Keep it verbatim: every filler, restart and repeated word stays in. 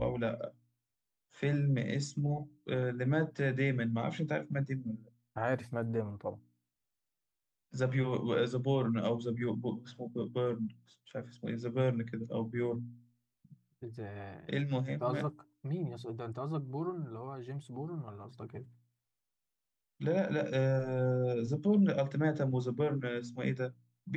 أو لأ. فيلم اسمه آه، لمات ديمون، ما أعرفش أنت عارف مات ديمون ولا لأ. عارف مات ديمون طبعا. ذا بيو ذا بورن أو ذا بيو بو- اسمه بيرن، مش عارف اسمه إيه، ذا بيرن كده أو بيورن. ده انت المهم. قصدك مين يا اسطى؟ ده انت قصدك بورن اللي هو جيمس بورن ولا قصدك ايه؟ لا لا لا، ذا بورن التيماتم وذا بيرن اسمه إيه ده؟